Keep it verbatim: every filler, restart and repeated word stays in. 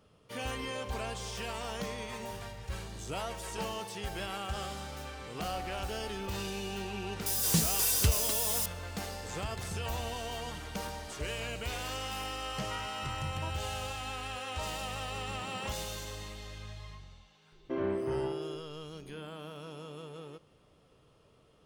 Не прощай, за все тебя благодарю, за все, за все тебя.